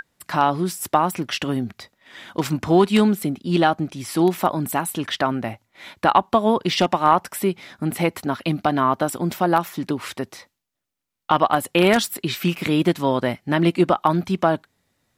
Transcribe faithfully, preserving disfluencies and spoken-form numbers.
K-Haus zu Basel geströmt. Auf dem Podium sind einladende Sofa und Sessel gestanden. Der Apero war schon bereit und es hat nach Empanadas und Falafel duftet. Aber als erstes ist viel geredet worden, nämlich über Antibal-